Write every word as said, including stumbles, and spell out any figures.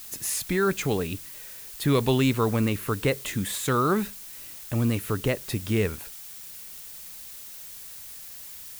spiritually to a believer when they forget to serve and when they forget to give.